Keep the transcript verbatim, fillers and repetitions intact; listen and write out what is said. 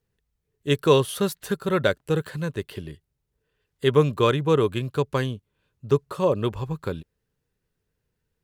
ଏକ ଅସ୍ୱାସ୍ଥ୍ୟକର ଡାକ୍ତରଖାନା ଦେଖିଲି ଏବଂ ଗରିବ ରୋଗୀଙ୍କ ପାଇଁ ଦୁଃଖ ଅନୁଭବ କଲି।